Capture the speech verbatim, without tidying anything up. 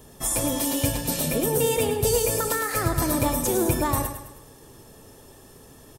Rindik-rindik memaha pada jubat.